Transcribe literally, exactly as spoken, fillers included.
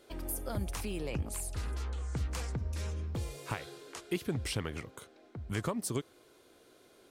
Facts und Feelings. Hi, ich bin Przemek Żuk. Willkommen zurück.